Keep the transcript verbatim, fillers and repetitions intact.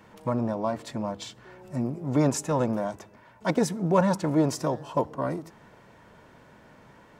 running their life too much, and reinstilling that. I guess one has to reinstill hope, right?